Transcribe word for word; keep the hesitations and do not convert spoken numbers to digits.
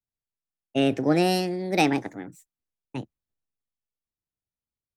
えっと、ごねんぐらい前かと思います。はい。